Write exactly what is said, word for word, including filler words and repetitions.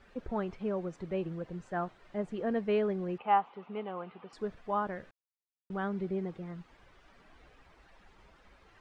a point Hale was debating with himself as he unavailingly cast his minnow into the swift water and wound it in again.